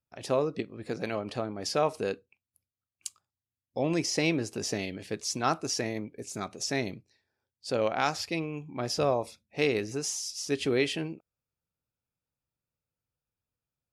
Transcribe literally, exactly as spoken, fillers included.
I tell other people because I know I'm telling myself that only same is the same. If it's not the same, it's not the same. So asking myself, hey, is this situation